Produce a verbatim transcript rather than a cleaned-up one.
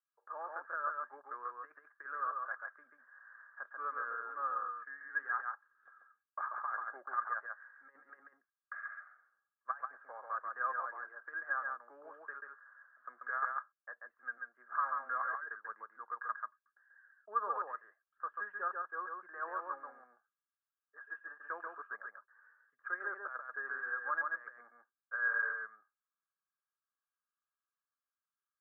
Kors han sad også en god periode, og Stig spillede også rigtig fint. Han slutter med et hundrede og tyve yards, og har en god kamp her. Men, men, men Vikings forsvar, de laver bare de her spil her, nogle gode spil, som gør, at, at men, men de har nogle nøglespil, hvor de, hvor de lukker kamp. Udover det, så synes jeg også, at Bills, de laver nogle, jeg synes, det er lidt sjove beslutninger. De trader sig til running backen, øh,